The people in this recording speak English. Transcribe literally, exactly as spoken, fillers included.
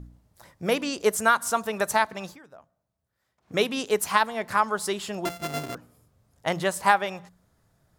Maybe it's not something that's happening here, though. Maybe it's having a conversation with the neighbor and just having